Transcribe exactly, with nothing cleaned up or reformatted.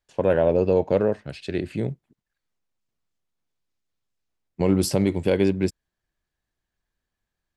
اتفرج على ده وده واقرر هشتري ايه فيهم. مول البستان بيكون فيه اجهزه بلاي